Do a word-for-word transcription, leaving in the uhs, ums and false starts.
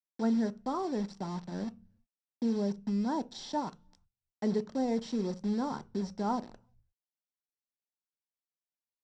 When her father saw her, he was much shocked and declared she was not his daughter.